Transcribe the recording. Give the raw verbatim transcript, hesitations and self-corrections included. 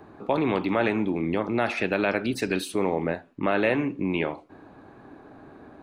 Il toponimo di Melendugno nasce dalla radice del suo nome, Melen-nio.